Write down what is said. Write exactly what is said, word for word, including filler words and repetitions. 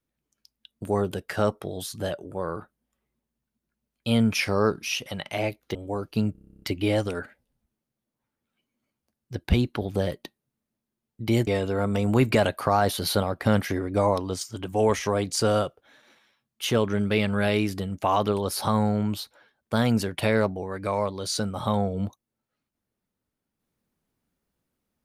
were the couples that were in church and acting, working together. The people that did together. I mean, we've got a crisis in our country regardless. The divorce rate's up, children being raised in fatherless homes. Things are terrible regardless in the home.